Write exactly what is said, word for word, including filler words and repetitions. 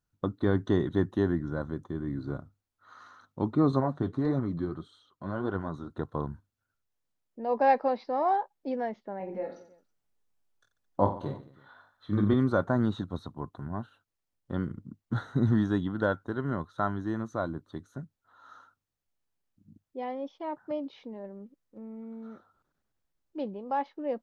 Okey okey. Fethiye de güzel. Fethiye de güzel. Okey o zaman Fethiye'ye mi gidiyoruz? Ona göre mi hazırlık yapalım? Şimdi o kadar konuştum ama Yunanistan'a gidiyoruz. Okey. Şimdi benim zaten yeşil pasaportum var. Hem vize gibi dertlerim yok. Sen vizeyi nasıl halledeceksin? Yani şey yapmayı düşünüyorum. Hmm, bildiğim başvuru